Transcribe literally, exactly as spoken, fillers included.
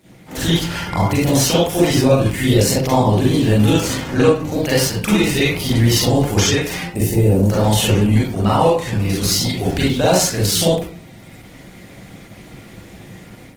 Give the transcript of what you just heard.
En détention provisoire depuis septembre deux mille vingt-deux, l'homme conteste tous les faits qui lui sont reprochés, des faits notamment survenus au Maroc, mais aussi au Pays Basque, sont